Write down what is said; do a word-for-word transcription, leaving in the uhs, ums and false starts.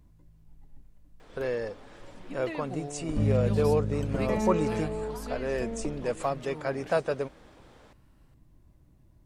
Condiții de ordin politic care țin de fapt de calitatea de